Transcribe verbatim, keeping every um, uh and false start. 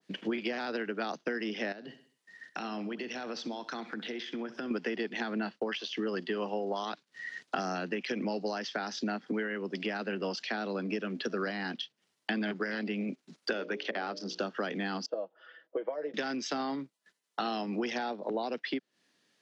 we gathered about thirty head. Um, we did have a small confrontation with them, but they didn't have enough horses to really do a whole lot. Uh, they couldn't mobilize fast enough, and we were able to gather those cattle and get them to the ranch. And they're branding the, the calves and stuff right now. So we've already done some. Um, we have a lot of people